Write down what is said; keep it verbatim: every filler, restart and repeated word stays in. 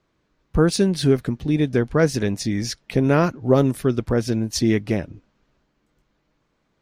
Persons who have completed their presidencies cannot run for the presidency again.